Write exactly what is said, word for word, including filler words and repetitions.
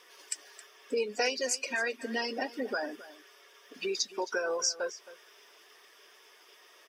The invaders carried the name everywhere. The beautiful girl spoke.